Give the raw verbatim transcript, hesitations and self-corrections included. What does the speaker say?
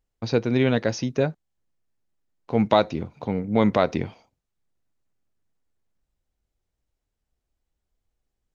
O sea, tendría una casita con patio, con buen patio.